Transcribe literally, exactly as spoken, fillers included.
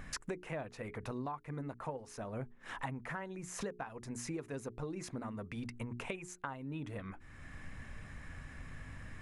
Ask the caretaker to lock him in the coal cellar, and kindly slip out and see if there's a policeman on the beat in case I need him.